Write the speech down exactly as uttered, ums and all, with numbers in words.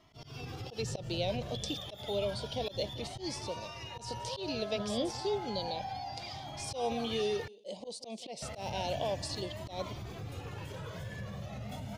på vissa ben och titta på de så kallade epifyserna, alltså tillväxtzonerna, mm. som ju hos de flesta är avslutad